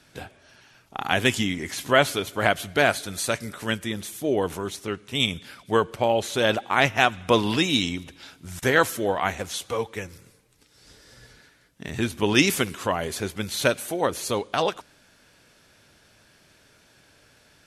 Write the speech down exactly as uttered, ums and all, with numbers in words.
I think he expressed this perhaps best in Second Corinthians four, verse thirteen, where Paul said, I have believed, therefore I have spoken. And his belief in Christ has been set forth so eloquently